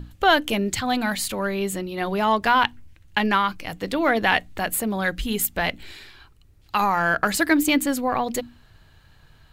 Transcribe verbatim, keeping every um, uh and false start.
book and telling our stories. And, you know, we all got a knock at the door, that that similar piece, but our our circumstances were all different.